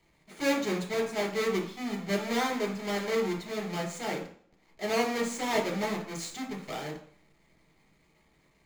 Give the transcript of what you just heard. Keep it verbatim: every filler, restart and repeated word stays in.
Fulgence once I gave it heed, but anon unto my lady turned my sight, and on this side the monk was stupefied.